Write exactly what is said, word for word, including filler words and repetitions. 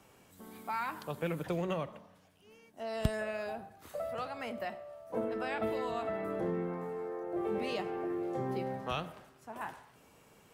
Va? Vad spelar du för tonart? Uh, fråga mig inte. Jag börjar på B, typ. Va? Så här.